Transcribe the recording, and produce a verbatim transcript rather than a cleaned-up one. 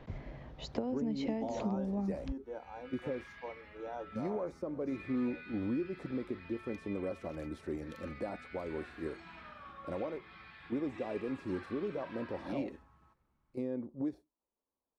Что означает слово? Because you are somebody who really could make a difference in the restaurant industry, and, and that's why we're here. And I want to really dive into, it's really about mental health. And with